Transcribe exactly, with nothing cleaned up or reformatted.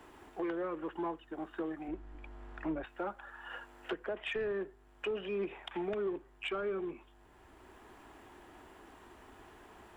появяват в малките населени места. Така че този мой отчаян